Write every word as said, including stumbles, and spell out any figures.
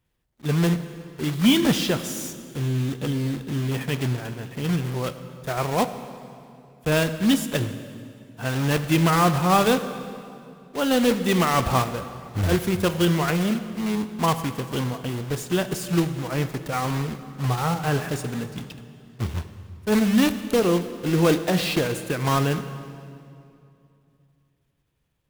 لما يجينا الشخص اللي احنا قلنا عنه الحين اللي هو تعرض، فنسأل هل نبدي معه بهذا ولا نبدي معه بهذا؟ هل في تفضيل معين؟ ما في تفضيل معين، بس لا اسلوب معين في التعامل معه على حسب النتيجة. فنفترض اللي هو الأشياء استعمالا